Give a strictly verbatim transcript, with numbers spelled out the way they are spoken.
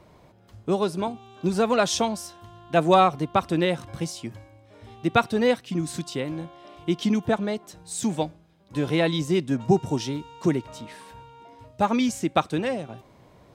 Heureusement, nous avons la chance d'avoir des partenaires précieux, des partenaires qui nous soutiennent et qui nous permettent souvent de réaliser de beaux projets collectifs. Parmi ces partenaires,